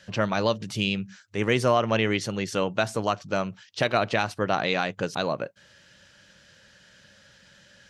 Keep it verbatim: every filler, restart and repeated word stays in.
term. I love the team. They raised a lot of money recently, so best of luck to them. Check out Jasper dot A I because I love it.